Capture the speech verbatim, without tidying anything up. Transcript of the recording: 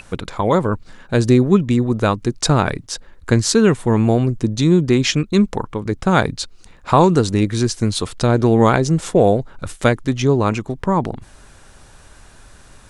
but however, as they would be without the tides. Consider for a moment the denudation import of the tides. How does the existence of tidal rise and fall affect the geological problem?